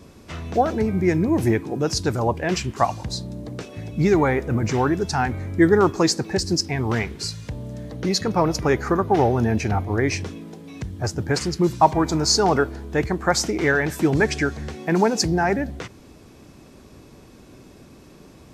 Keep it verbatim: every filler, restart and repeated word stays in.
Or it may even be a newer vehicle that's developed engine problems. Either way, the majority of the time, you're going to replace the pistons and rings. These components play a critical role in engine operation. As the pistons move upwards in the cylinder, they compress the air and fuel mixture, and when it's ignited,